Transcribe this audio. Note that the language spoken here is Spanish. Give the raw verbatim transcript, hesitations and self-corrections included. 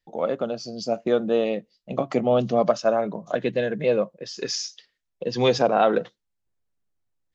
¿eh? Con esa sensación de en cualquier momento va a pasar algo, hay que tener miedo, es, es, es muy desagradable.